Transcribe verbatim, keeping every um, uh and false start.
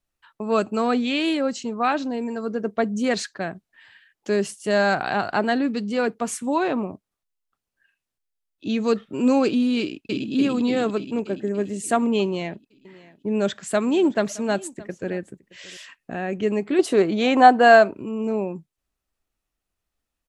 Вот, но ей очень важна именно вот эта поддержка. То есть она любит делать по-своему. И вот, ну, и, и у нее вот, ну, как вот эти сомнения, немножко сомнений, там семнадцатый, который этот э, генный ключ, ей надо, ну,